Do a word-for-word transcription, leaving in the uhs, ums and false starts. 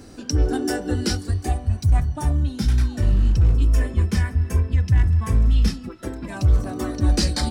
Another love attack, attack on me. You turn your back, your back on me. Now someone I beg